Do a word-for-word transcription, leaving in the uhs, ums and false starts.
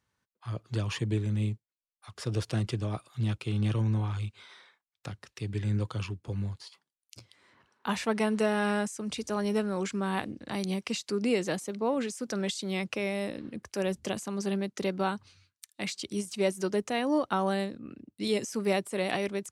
a ďalšie byliny. Ak sa dostanete do nejakej nerovnováhy, tak tie byliny dokážu pomôcť. Ashwagandha som čítala nedávno, už má aj nejaké štúdie za sebou, že sú tam ešte nejaké, ktoré tra, samozrejme treba ešte ísť viac do detailu, ale je, sú viaceré ajurvédske